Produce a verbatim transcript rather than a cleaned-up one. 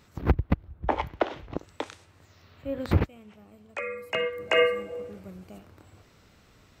फिर उस पर एंड्रॉइड लगाने से बनता है।